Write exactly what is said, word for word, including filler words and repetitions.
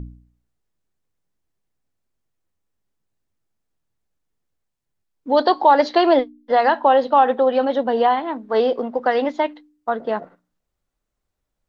वो तो कॉलेज का ही मिल जाएगा, कॉलेज का ऑडिटोरियम में जो भैया है वही उनको करेंगे सेट। और क्या।